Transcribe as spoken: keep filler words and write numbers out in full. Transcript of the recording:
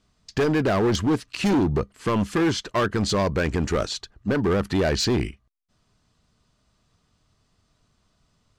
Extended hours with Cube from First Arkansas Bank and Trust. Member F D I C.